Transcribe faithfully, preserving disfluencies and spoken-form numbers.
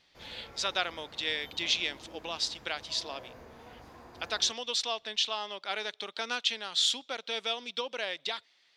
zadarmo, kde, kde žijem v oblasti Bratislavy. A tak som odoslal ten článok a redaktorka nadšená, super, to je veľmi dobré, ďakujem.